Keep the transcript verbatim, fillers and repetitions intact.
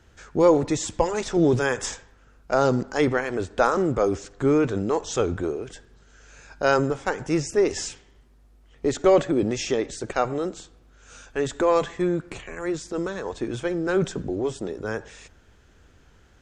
Well, despite all that um, Abraham has done, both good and not so good, um, the fact is this. It's God who initiates the covenant, and it's God who carries them out. It was very notable, wasn't it, that